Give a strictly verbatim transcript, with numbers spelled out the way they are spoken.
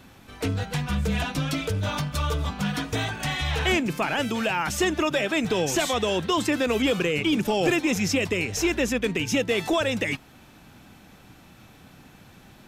En Farándula Centro de Eventos, sábado doce de noviembre, info tres uno siete, siete siete siete, cuarenta